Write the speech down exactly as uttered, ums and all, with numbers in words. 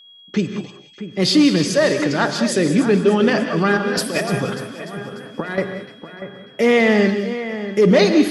people. And she even said it, because she said, you've been doing that around us forever. Right? And it made me